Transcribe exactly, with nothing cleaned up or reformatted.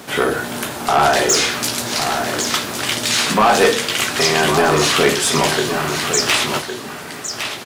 Sure. I, I bought it and down the plate to smoke it, down the plate to smoke it.